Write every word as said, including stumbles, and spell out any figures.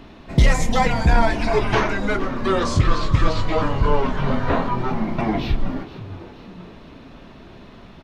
Yes, right now you are looking at the best. Yes, yes, right now you are looking at the best.